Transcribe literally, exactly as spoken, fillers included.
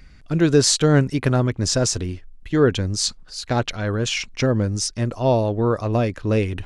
Under this stern economic necessity, Puritans, Scotch-Irish, Germans, and all were alike laid.